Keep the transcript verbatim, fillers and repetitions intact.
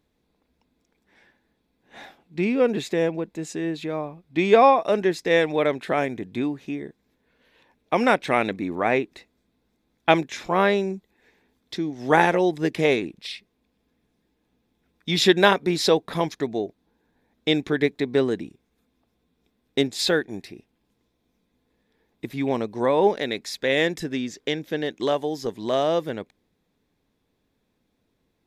Do you understand what this is, y'all? Do y'all understand what I'm trying to do here? I'm not trying to be right. I'm trying to rattle the cage. You should not be so comfortable in predictability, in certainty. If you want to grow and expand to these infinite levels of love and a